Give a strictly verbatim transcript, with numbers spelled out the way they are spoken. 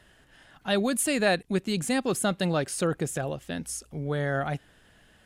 I would say that with the example of something like circus elephants, where I